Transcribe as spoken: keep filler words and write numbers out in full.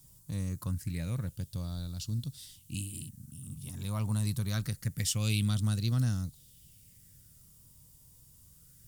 eh, conciliador respecto al asunto. Y, y ya leo alguna editorial que es que P S O E y Más Madrid van a